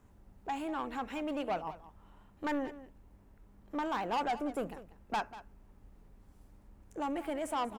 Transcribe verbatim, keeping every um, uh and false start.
ไปให้น้องทำให้ไม่ดีกว่าหรอมันมันหลายรอบแล้วจริงๆอะแบบเราไม่เคยได้ซ้อม